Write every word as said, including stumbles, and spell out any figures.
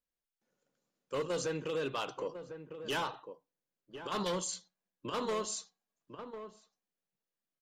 Todos dentro del barco. Todos dentro del ya. barco. Ya. Vamos, vamos, vamos.